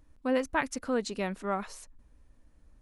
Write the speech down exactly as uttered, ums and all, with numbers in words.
Well, it's back to college again for us.